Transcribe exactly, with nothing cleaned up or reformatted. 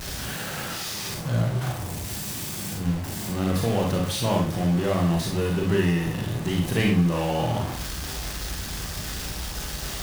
Men jag får ett uppslag på en björn och så det, det blir ditringd och